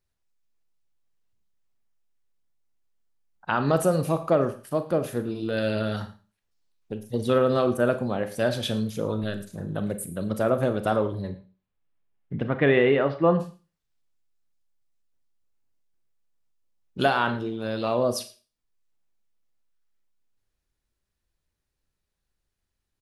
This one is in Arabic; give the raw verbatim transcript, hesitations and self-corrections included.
عامة فكر فكر في ال- في الفزورة اللي انا قلتها لك وما عرفتهاش، عشان مش هقولها لك يعني. لما لما تعرفها يبقى تعالى قولها لي. انت فاكر هي ايه اصلا؟ لا، عن ال- العواصف.